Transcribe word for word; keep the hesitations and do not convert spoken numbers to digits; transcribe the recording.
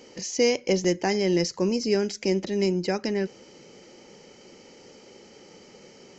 tercer es detallen les comissions que entren en joc en el